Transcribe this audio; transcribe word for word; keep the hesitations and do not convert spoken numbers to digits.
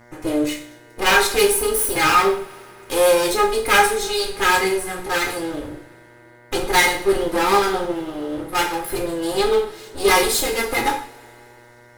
Eu acho que é essencial. É, já vi casos de caras entrarem, entrarem por engano no vagão feminino, e aí chega até da